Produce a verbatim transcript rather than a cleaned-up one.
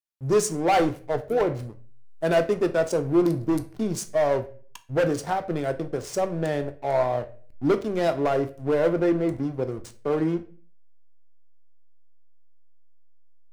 this life affords me. And I think that that's a really big piece of what is happening. I think that some men are looking at life wherever they may be, whether it's thirty,